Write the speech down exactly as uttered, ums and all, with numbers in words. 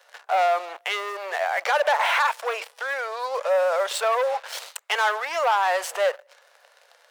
Um, and I got about halfway through uh, or so, and I realized that